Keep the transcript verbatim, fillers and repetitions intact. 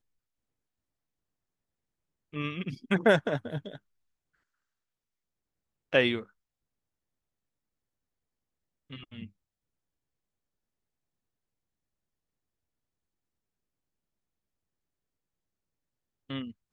مم. ايوه. مم. مم.